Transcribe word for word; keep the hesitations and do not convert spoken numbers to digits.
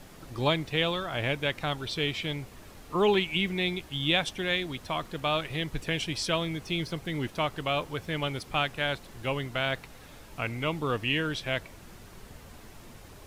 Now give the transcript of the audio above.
Glenn Taylor, I had that conversation early evening yesterday. We talked about him potentially selling the team, something we've talked about with him on this podcast going back a number of years. Heck,